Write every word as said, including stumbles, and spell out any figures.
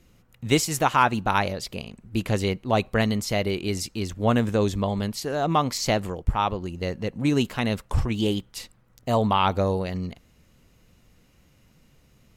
this is the Javi Baez game because it, like Brendan said, it is is one of those moments among several probably that, that really kind of create El Mago and